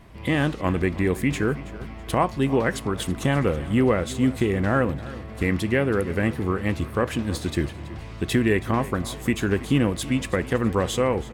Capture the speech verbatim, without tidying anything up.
And on the Big Deal feature, top legal experts from Canada, U S, U K, and Ireland came together at the Vancouver Anti-Corruption Institute. The two-day conference featured a keynote speech by Kevin Brosseau,